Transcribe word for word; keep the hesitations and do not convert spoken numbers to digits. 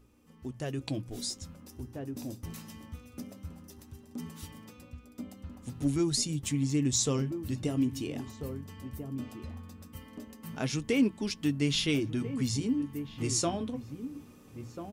au tas de compost. Au tas de compost. Vous pouvez aussi utiliser le sol de termitière. Ajoutez une couche de déchets de cuisine, des cendres,